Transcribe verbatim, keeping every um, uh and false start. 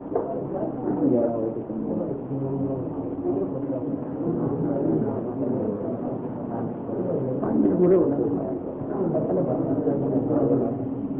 కూడా